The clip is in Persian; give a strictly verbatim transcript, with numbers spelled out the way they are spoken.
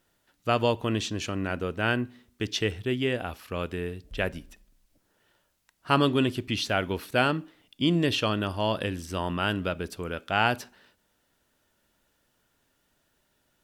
و واکنش نشان ندادن به چهره افراد جدید. همانگونه که پیشتر گفتم، این نشانه ها الزاماً و به طور قطع